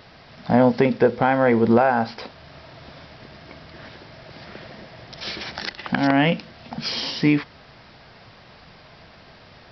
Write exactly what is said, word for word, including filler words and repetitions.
I don't think the primary would last. Alright, let's see if